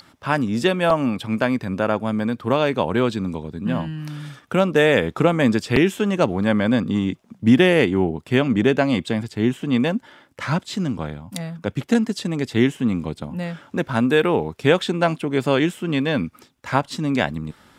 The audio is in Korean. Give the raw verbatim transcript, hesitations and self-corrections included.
반 이재명 정당이 된다라고 하면은 돌아가기가 어려워지는 거거든요. 음. 그런데 그러면 이제 제일 순위가 뭐냐면은 이 미래 요 개혁 미래당의 입장에서 제일 순위는 다 합치는 거예요. 네. 그러니까 빅텐트 치는 게 제일 순위인 거죠. 네. 근데 반대로 개혁신당 쪽에서 일 순위는 다 합치는 게 아닙니다.